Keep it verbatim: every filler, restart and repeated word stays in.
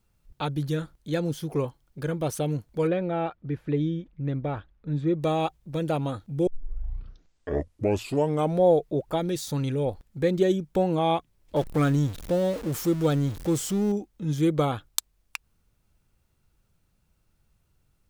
Abidjan, Yamoussoukro, Grand-Bassam, Bolenga, Befleyi, Nemba, Nzoueba, Bandama, Bo Akpasuangamo, Okame Sonilo, Bendiayi Ponga, Oklani, Pon Ufweboigny, Kossou, Nzoueba.